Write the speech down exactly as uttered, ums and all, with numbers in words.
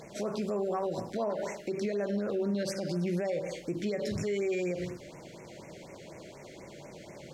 Je crois qu'il va au repos, et puis à la au neuf quand il y va, et puis à toutes les...